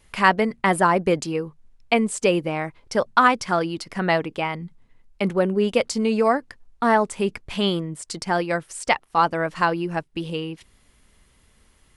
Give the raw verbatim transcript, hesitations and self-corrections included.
cabin as I bid you, and stay there till I tell you to come out again. And when we get to New York, I'll take pains to tell your stepfather of how you have behaved."